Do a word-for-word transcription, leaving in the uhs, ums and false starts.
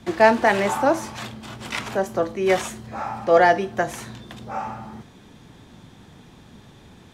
Me encantan estos, estas tortillas doraditas.